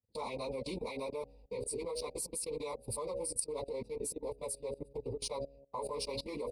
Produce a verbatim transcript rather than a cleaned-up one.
unter einander, gegeneinander. Der F C Ingolstadt ist ein bisschen in der Verfolgerposition aktuell drin, ist eben oftmals wieder fünf Punkte Rückstand auf Holstein Kiel.